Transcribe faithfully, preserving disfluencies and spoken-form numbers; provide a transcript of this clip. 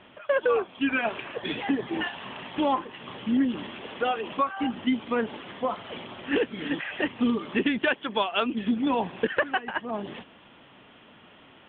Killer. Fuck me. Sorry, fucking defense. Fuck. Did you touch the bottom? No.